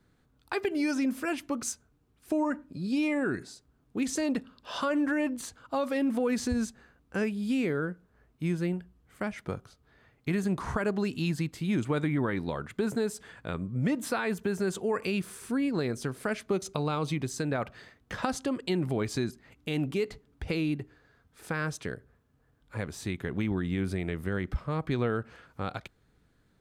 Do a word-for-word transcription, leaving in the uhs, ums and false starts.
I've been using FreshBooks for years. We send hundreds of invoices a year using FreshBooks. It is incredibly easy to use. Whether you are a large business, a mid-sized business, or a freelancer, FreshBooks allows you to send out custom invoices and get paid faster. I have a secret. We were using a very popular uh,